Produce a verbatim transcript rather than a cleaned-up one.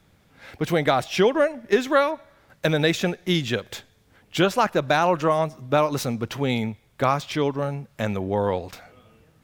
between God's children, Israel, and the nation Egypt. Just like the battle drawn, battle, listen, between God's children and the world.